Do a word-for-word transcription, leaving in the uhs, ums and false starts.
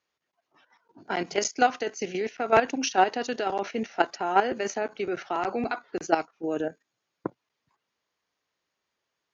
Ein Testlauf der Zivilverwaltung scheiterte daraufhin fatal, weshalb die Befragung abgesagt wurde.